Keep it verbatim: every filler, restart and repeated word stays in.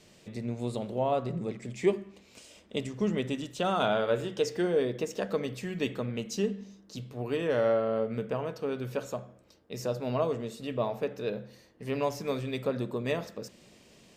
des nouveaux endroits, des nouvelles cultures. Et du coup, je m'étais dit, tiens, euh, vas-y, qu'est-ce que, qu'est-ce qu'il y a comme études et comme métier qui pourrait euh, me permettre de faire ça? Et c'est à ce moment-là où je me suis dit, bah, en fait, euh, je vais me lancer dans une école de commerce parce